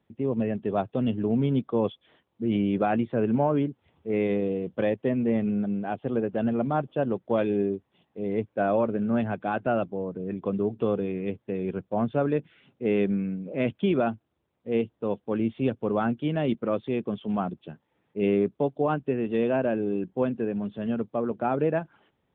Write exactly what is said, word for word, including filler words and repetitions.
mediante bastones lumínicos y baliza del móvil, eh, pretenden hacerle detener la marcha, lo cual eh, esta orden no es acatada por el conductor eh, este irresponsable, eh, esquiva estos policías por banquina y prosigue con su marcha. Eh, poco antes de llegar al puente de Monseñor Pablo Cabrera,